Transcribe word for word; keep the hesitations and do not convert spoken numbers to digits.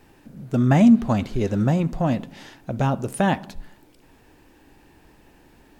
The main point here, the main point about the fact